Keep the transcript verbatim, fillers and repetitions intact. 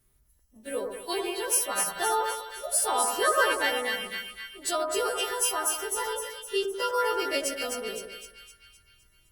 ବ୍ରୋକୋଲିର ସ୍ୱାଦ ମୁଁ ସହ୍ୟ କରିପାରେ ନାହିଁ, ଯଦିଓ ଏହା ସ୍ୱାସ୍ଥ୍ୟ ପାଇଁ ହିତକର ବିବେଚିତ ହୁଏ।